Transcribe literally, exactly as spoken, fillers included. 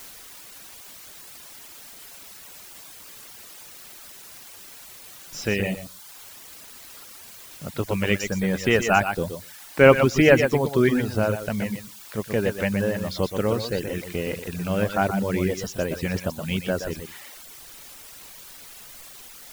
Sí. A tu familia extendida, sí, exacto. Pero pues sí, así como tú dices, o sea, también creo que depende de nosotros el, el que el no dejar morir esas tradiciones tan bonitas, el